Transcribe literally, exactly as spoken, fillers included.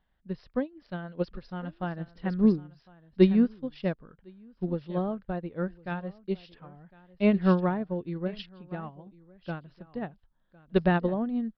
The spring sun was personified as Tammuz, the youthful shepherd, who was loved by the earth goddess Ishtar and her rival Eresh-ki-gal, goddess of death. The Babylonian